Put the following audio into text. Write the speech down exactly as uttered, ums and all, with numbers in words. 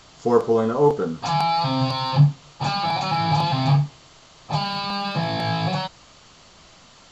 four pulling to open.